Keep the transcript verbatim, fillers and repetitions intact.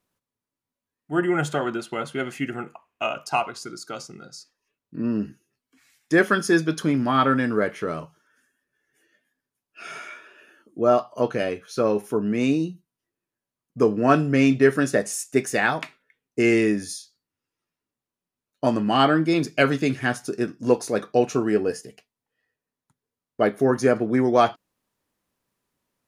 Where do you want to start with this, Wes? We have a few different uh, topics to discuss in this. Mm. Differences between modern and retro. Well, okay. So for me, the one main difference that sticks out is on the modern games, everything has to, it looks like ultra realistic. Like, for example, we were watching